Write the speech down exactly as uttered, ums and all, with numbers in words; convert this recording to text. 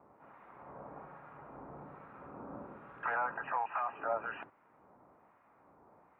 Radar control, Foster, others.